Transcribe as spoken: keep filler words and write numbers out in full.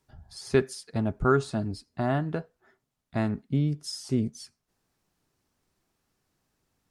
sits in a person's hand and eats seeds.